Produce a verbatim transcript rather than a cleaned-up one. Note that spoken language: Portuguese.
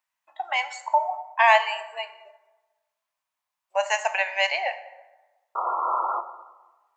Muito menos com aliens ainda. Você sobreviveria?